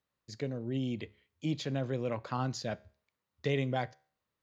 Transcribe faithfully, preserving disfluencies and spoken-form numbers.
He's gonna read each and every little concept dating back